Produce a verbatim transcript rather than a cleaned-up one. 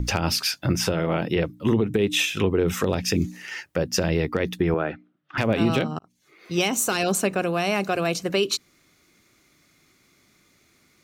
tasks. And so, uh, yeah, a little bit of beach, a little bit of relaxing, but uh, yeah, great to be away. How about uh, you, Jo? Yes, I also got away. I got away to the beach.